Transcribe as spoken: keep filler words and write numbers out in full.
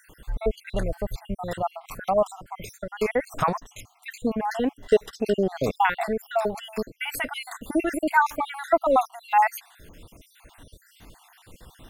Located in the fifteen million dollars sale over the first three years. How much? fifteen million dollars. fifteen million dollars. Yeah, and so we basically, he was in California for a couple of years.